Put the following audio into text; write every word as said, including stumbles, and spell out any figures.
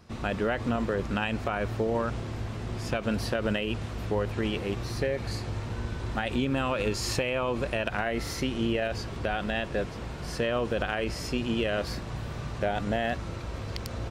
My direct number is nine five four, seven seven eight, four three eight six. My email is sales at I C E S dot net. That's sales at I C E S dot net.